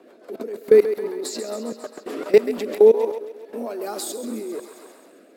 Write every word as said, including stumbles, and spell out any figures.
o prefeito Luciano reivindicou um olhar sobre